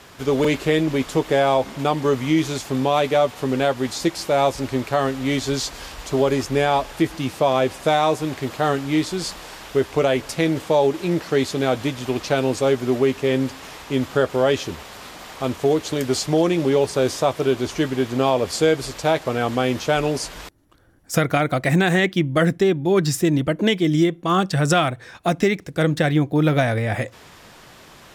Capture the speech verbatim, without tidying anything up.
Over the weekend we took our number of users from MyGov from an average six thousand concurrent users to what is now fifty-five thousand concurrent users. We've put a tenfold increase on our digital channels over the weekend in preparation. Unfortunately, this morning we also suffered a distributed denial of service attack on our main channels. सरकार का कहना है कि बढ़ते बोझ से निपटने के लिए पाँच हज़ार अतिरिक्त कर्मचारियों को लगाया गया है.